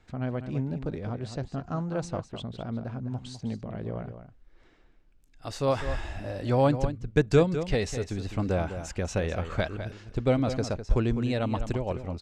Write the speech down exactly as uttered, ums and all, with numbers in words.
Man har ju varit inne på det. Har du sett några andra saker som säger men det här måste ni bara göra? Alltså, jag har inte, inte bedömt caset utifrån det, ska jag säga själv. Till att börja med ska jag säga polymera material från